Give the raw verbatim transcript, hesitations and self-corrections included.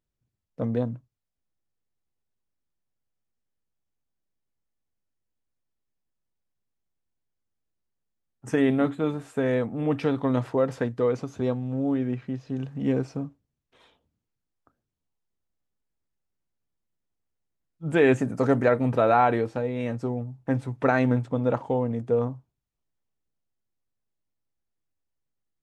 también. Sí, no usas mucho con la fuerza y todo eso sería muy difícil y eso. Sí, si te toca pelear contra Darius ahí en su, en su prime, en su- cuando era joven y todo.